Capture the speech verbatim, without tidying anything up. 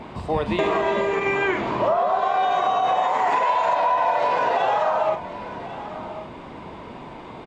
for the